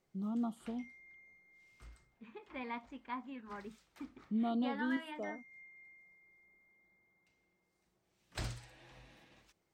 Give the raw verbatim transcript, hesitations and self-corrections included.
No, no sé. De las chicas Gilmore. No, no he visto.